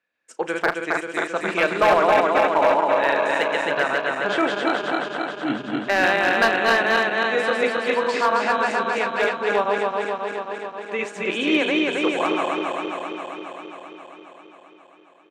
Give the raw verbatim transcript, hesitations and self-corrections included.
Och det är faktiskt liksom helt lagligt av men det är så mycket som kan hända det är så